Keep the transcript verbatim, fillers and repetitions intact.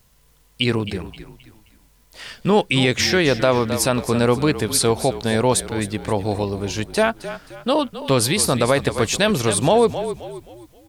і рудим. Ну, і якщо я дав обіцянку не робити всеохопної розповіді про гоголеве життя, ну, то, звісно, давайте почнемо з розмови